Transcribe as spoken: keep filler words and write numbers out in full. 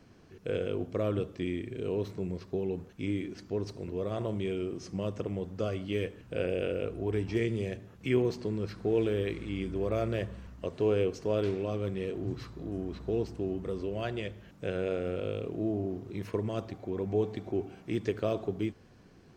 upravljati osnovnom školom i sportskom dvoranom, jer smatramo da je uređenje i osnovne škole i dvorane, a to je u stvari ulaganje u školstvo, u obrazovanje, u informatiku, robotiku itekako bitno.